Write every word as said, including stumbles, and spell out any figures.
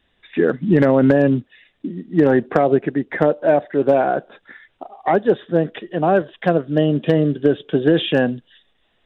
year, you know, and then, you know, he probably could be cut after that. I just think, and I've kind of maintained this position,